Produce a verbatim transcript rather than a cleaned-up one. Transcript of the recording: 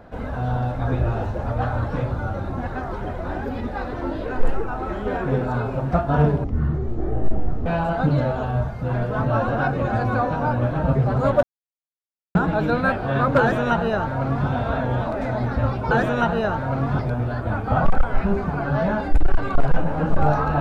uh, kamera kamera cek kamera tempat baru hasilnya nambah hasilnya ya hasilnya ya